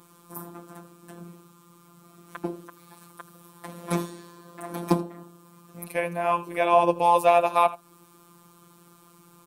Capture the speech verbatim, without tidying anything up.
Okay, now we got all the balls out of the hopper.